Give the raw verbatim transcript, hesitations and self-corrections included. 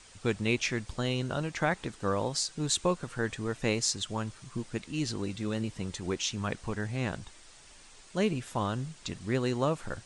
good-natured, plain, unattractive girls who spoke of her to her face as one who could easily do anything to which she might put her hand. Lady Fawn did really love her,